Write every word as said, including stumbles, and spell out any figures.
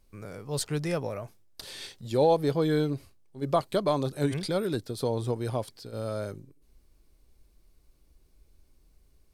Vad skulle det vara? Ja, vi har ju, om vi backar bandet ytterligare mm. lite så, så har vi haft eh,